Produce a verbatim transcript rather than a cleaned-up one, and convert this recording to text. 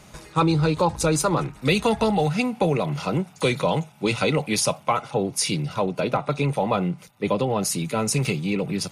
下面係國際新聞。美國國務卿布林肯據講會喺六月十八號前後抵達北京訪問。美國東岸時間星期二六月十